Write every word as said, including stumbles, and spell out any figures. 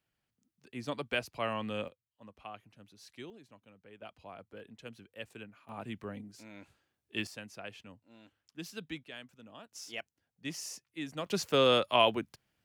he's not the best player on the on the park in terms of skill. He's not going to be that player, but in terms of effort and heart he brings mm. is sensational. Mm. This is a big game for the Knights. Yep. This is not just for oh, with